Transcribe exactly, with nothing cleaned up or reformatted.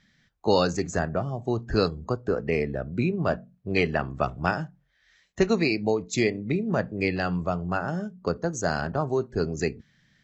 của dịch giả Đóa Hoa Vô Thường có tựa đề là Bí mật nghề làm vàng mã. Thưa quý vị, bộ truyện Bí mật nghề làm vàng mã của tác giả Đóa Hoa Vô Thường dịch